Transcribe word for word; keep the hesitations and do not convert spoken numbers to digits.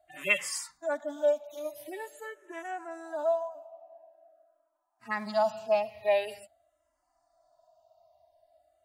This. I can make you feel so damn alone. And your hair goes